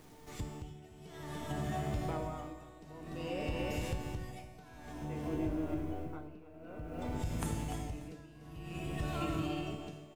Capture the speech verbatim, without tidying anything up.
bawang bombay,